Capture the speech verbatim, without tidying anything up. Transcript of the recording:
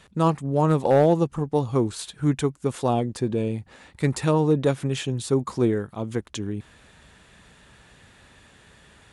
Not one of all the purple host who took the flag today can tell the definition so clear of victory.